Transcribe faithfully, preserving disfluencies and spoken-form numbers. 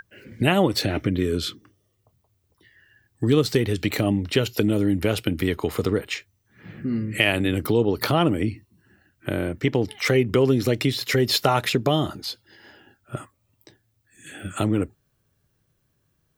Now what's happened is real estate has become just another investment vehicle for the rich. Hmm. And in a global economy, uh, people trade buildings like they used to trade stocks or bonds. Uh, I'm going to